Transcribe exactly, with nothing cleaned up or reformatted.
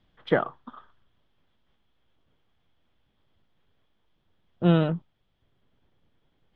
这样。嗯